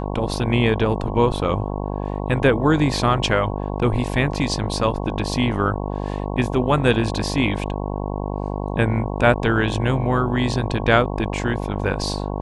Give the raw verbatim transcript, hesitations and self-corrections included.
Dulcinea del Toboso, and that worthy Sancho, though he fancies himself the deceiver, is the one that is deceived, and that there is no more reason to doubt the truth of this.